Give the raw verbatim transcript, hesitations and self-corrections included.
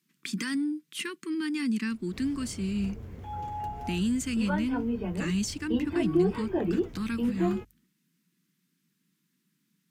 비단 취업뿐만이 아니라 모든 것이 내 인생에는 나의 시간표가 있는 것 같더라고요.